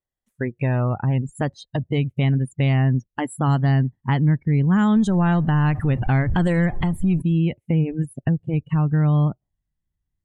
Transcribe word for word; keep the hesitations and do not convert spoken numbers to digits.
Freako. I am such a big fan of this band. I saw them at Mercury Lounge a while back with our other F U V faves, OK Cowgirl.